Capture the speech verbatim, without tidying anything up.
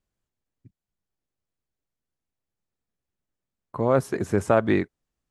Qual é, você sabe?